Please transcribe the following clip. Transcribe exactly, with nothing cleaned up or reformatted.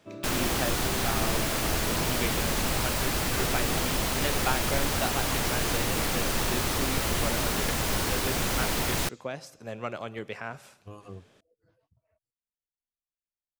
Because now the configuration is one hundred for five hundred. And in the background, that'll actually translate into loop so you can run it on your the loop map produce request and then run it on your behalf. Uh-huh.